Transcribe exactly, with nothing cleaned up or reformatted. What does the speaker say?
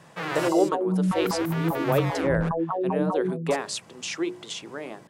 Then a woman with a face of real white terror, and another who gasped and shrieked as she ran.